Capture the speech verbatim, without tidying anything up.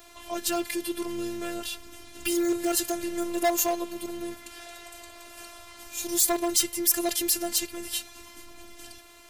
Acayip kötü durumdayım beyler. Bilmiyorum, gerçekten bilmiyorum neden şu anda bu durumdayım. Şu Ruslardan çektiğimiz kadar kimseden çekmedik.